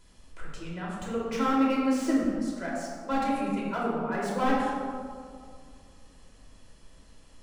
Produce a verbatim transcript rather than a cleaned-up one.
Pretty enough to look charming in the simplest dress, but if you think otherwise, why...